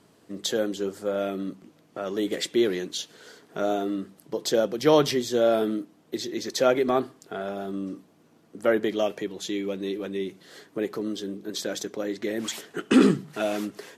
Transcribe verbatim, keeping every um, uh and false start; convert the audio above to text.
in terms of um, uh, league experience. Um, but uh, but George is, um, is is a target man. Um, very big lad. People see when they when they when he comes and, and starts to play his games. um,